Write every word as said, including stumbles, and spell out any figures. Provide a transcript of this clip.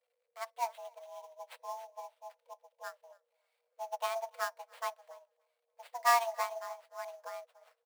Unfortunately, it is explaining my scientific method. We began to talk excitedly, disregarding Grandma's warning glances.